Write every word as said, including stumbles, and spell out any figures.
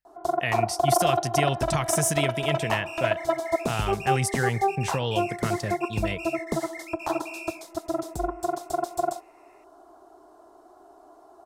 and you still have to deal with the toxicity of the internet, but um, at least you're in control of the content you make.